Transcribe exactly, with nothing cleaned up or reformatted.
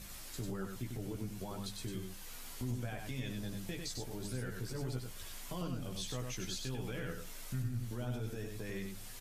to where people wouldn't want to move back in and fix what was there, because there was a ton of structure still there. Mm-hmm. Rather, they, they